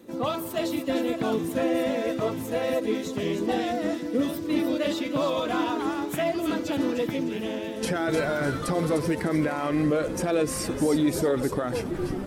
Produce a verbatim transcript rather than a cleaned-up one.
Koce žitene, koce, koce bištene, Ruspli bude shigora, Selu manchanule fimline. Chad, uh, Tom's obviously come down, but tell us what you saw of the crash.